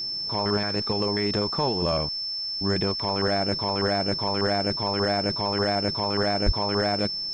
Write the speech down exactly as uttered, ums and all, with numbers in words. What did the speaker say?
Colorado, Colorado, Colo. Rido, Colorado, Colorado, Colorado, Colorado, Colorado, Colorado, Colorado.